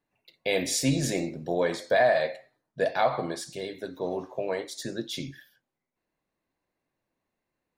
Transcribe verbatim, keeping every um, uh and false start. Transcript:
And seizing the boy's bag, the alchemist gave the gold coins to the chief.